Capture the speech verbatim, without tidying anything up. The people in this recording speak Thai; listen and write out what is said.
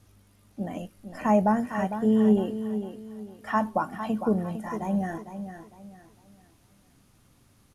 ไหนใครบ้างคะที่คาดหวังให้คุณจะได้งาน